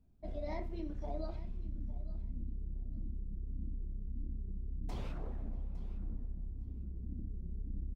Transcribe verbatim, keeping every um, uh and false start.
Get out of me, Michaela.